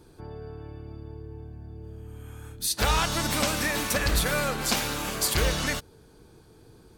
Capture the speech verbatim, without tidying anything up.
Start with good intentions, strictly